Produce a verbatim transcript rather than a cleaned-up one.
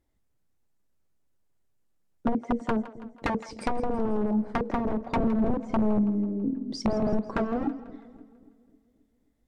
Oui, c'est ça. Parce que, euh, en fait, à la première note, c'est c'est commun.